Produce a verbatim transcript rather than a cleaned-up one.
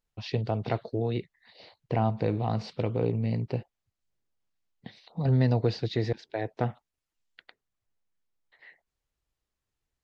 Washington, tra cui Trump e Vance probabilmente. O almeno questo ci si aspetta.